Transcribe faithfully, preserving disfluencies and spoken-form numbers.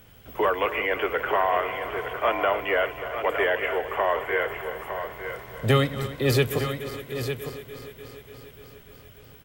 who are looking into the cause. It's unknown yet what the actual cause is. Do we, is it, is it,